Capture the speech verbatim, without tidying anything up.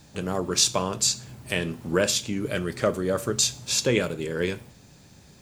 and our response and rescue and recovery efforts stay out of the area.